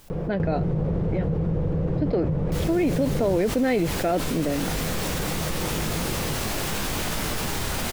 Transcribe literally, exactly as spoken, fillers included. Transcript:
なんかいやちょっと距離取った方が良くないですかみたいな。